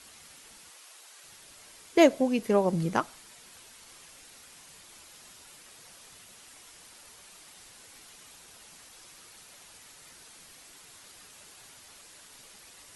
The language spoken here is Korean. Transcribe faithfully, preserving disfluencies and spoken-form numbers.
네, 고기 들어갑니다.